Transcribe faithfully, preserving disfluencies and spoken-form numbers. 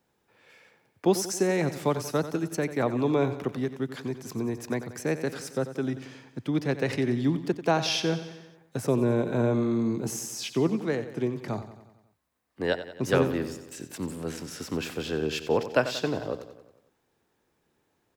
Bus gesehen, ich habe vorher ein Foto gezeigt, ich habe nur probiert, wirklich nicht, dass man jetzt mega sieht, einfach das Foto. Ein Dude hat in ihrer Jutentasche so eine, ähm, ein Sturmgewehr drin gehabt. Ja, und so ja wie, was, was musst du für eine Sporttasche nehmen, oder?